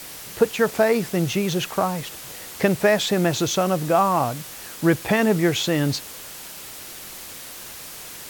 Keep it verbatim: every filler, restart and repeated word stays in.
Put your faith in Jesus Christ. Confess Him as the Son of God. Repent of your sins.